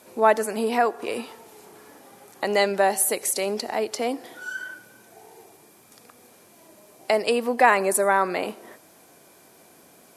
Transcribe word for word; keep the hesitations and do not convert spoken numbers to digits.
Why doesn't he help you? And then verse sixteen to eighteen. An evil gang is around me.